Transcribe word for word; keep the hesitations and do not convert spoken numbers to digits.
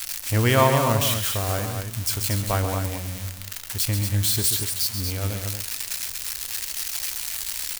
Here we all are, she cried, and took him by one hand, retaining her sisters in the other.